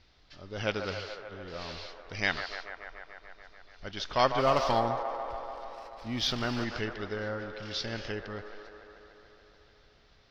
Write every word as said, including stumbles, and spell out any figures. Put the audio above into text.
uh, the head of the, the, um, the hammer. I just carved it out of foam, used some emery paper there, you can use sandpaper,